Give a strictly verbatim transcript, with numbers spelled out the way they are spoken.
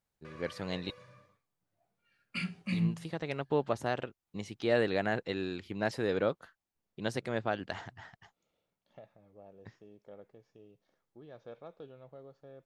versión en línea. Y fíjate que no puedo pasar ni siquiera del gana- el gimnasio de Brock y no sé qué me falta. Vale, sí, claro que sí. Uy, hace rato yo no juego ese